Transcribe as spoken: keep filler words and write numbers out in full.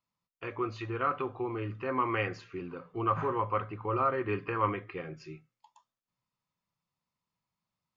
È considerato come il tema Mansfield, una forma particolare del tema Mackenzie.